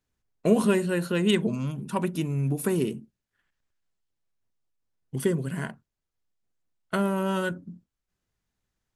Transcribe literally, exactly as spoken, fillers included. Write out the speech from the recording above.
โอ้เคยเคยเคยพี่ผมชอบไปกินบุฟเฟ่ต์บุฟเฟ่ต์หมูกระทะเออ